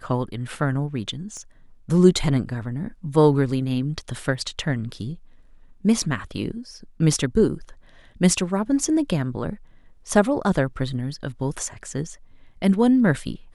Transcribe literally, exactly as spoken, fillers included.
called infernal regions, the lieutenant governor, vulgarly named the first turnkey, Miss Matthews, Mister Booth, Mister Robinson the gambler, several other prisoners of both sexes, and one Murphy,